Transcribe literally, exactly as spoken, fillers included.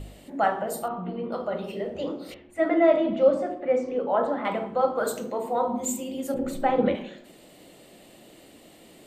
purpose of doing a particular thing. Similarly, Joseph Priestley also had a purpose to perform this series of experiments.